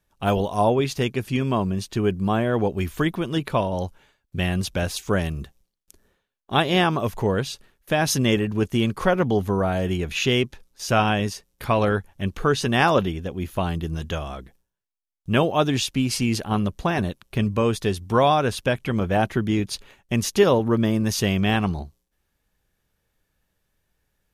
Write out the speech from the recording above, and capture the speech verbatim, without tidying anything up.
I will always take a few moments to admire what we frequently call man's best friend. I am, of course, fascinated with the incredible variety of shape, size, color, and personality that we find in the dog. No other species on the planet can boast as broad a spectrum of attributes and still remain the same animal.